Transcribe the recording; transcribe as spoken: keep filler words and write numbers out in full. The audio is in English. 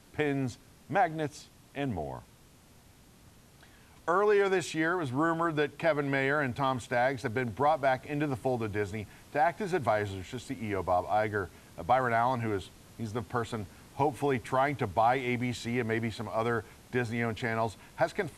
pins, magnets, and more. Earlier this year, it was rumored that Kevin Mayer and Tom Staggs have been brought back into the fold of Disney to act as advisors to C E O Bob Iger. Uh, Byron Allen, who is he's the person hopefully trying to buy A B C and maybe some other Disney-owned channels, has conf